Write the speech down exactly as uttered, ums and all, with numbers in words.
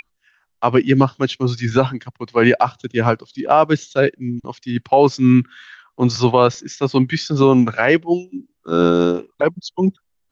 Aber ihr macht manchmal so die Sachen kaputt, weil ihr achtet ihr halt auf die Arbeitszeiten, auf die Pausen und sowas. Ist das so ein bisschen so ein Reibung, äh, Reibungspunkt?